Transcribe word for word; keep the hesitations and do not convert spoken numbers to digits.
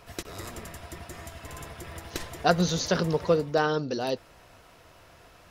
لا تنسوا تستخدموا كود الدعم بالاي